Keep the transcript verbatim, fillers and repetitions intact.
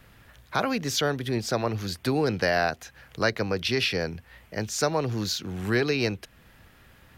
How do we discern between someone who's doing that like a magician and someone who's really in